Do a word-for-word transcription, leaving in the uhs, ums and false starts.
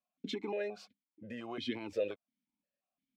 Chicken wings? Do you wish you had some to